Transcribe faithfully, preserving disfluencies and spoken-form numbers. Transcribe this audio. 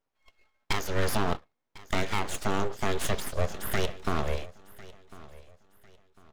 As a result, they have strong friendships with Saint Pauli.